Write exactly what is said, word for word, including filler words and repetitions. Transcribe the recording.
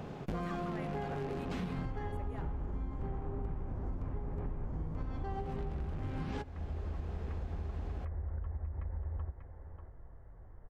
ต้องทำอะไรที่ดีอะไรสักอย่าง